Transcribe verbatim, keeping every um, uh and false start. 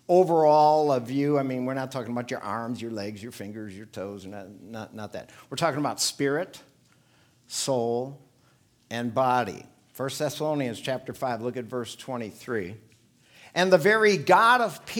overall view. I mean, we're not talking about your arms, your legs, your fingers, your toes, not, not, not that. We're talking about spirit, soul, and body. First Thessalonians chapter five, look at verse twenty-three. And the very God of peace